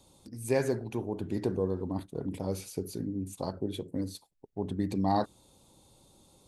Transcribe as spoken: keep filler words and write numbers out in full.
sehr, sehr gute rote Beete-Burger gemacht werden. Klar, es ist jetzt irgendwie fragwürdig, ob man jetzt rote Beete mag.